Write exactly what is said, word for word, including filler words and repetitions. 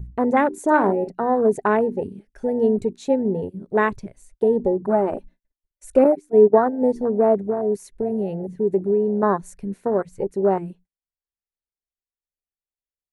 And outside all is ivy, clinging to chimney, lattice, gable grey. Scarcely one little red rose springing through the green moss can force its way.